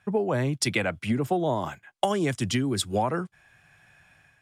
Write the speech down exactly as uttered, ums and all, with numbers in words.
way to get a beautiful lawn. All you have to do is water,